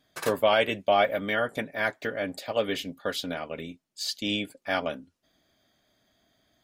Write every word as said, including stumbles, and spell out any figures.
provided by American actor and television personality Steve Allen.